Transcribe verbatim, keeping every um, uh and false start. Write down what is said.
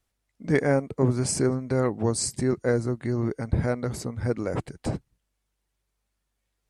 The end of the cylinder was still azo-Gilby and Henderson had left it.